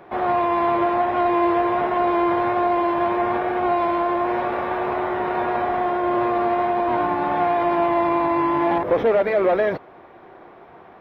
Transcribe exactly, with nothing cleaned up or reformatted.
José Daniel Valencia.